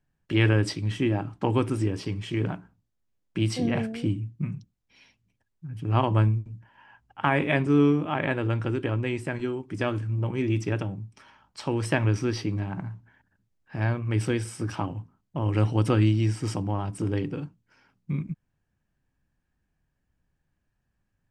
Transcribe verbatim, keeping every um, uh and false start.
别的情绪啊，多过自己的情绪了。比起 嗯 F P，嗯，然后我们 I N 就 I N 的人可是比较内向，又比较容易理解那种抽象的事情啊，好像每次会思考哦，人活着的意义是什么啊之类的。嗯